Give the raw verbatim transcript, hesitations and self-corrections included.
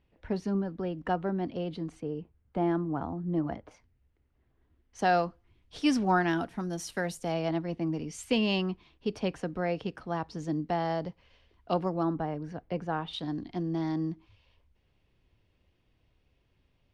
presumably government agency, damn well knew it. So he's worn out from this first day and everything that he's seeing. He takes a break. He collapses in bed, overwhelmed by ex- exhaustion. And then